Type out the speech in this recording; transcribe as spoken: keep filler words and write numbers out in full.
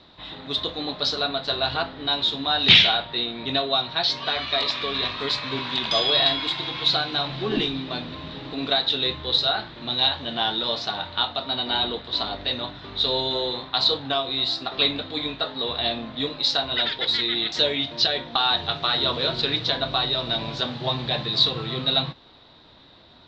Gusto kong magpasalamat sa lahat ng sumali sa ating ginawang hashtag Kaistorya First Book Giveaway. And gusto ko po sana muling mag-congratulate po sa mga nanalo, sa apat na nanalo po sa atin. No? So, as of now is na-claim na po yung tatlo and yung isa na lang po si Sir Richard Apayaw. Ba yun? Si Richard Apayaw ng Zamboanga del Sur. Yun na lang